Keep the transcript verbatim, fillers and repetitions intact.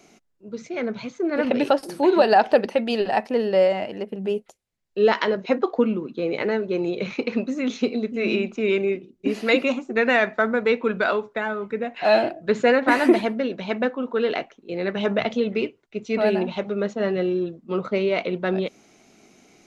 بصي انا بحس ان انا بتحبي بقيت فاست فود بحب. ولا اكتر بتحبي الاكل اللي اللي في البيت؟ لا انا بحب كله يعني، انا يعني بصي اللي اللي مم. ت- يعني يسمعي كده يحس ان انا فاهمه باكل بقى وبتاع وكده. اه. بس انا فعلا بحب ال- بحب اكل كل الاكل يعني، انا بحب اكل البيت كتير يعني، وانا بحب مثلا الملوخيه، الباميه،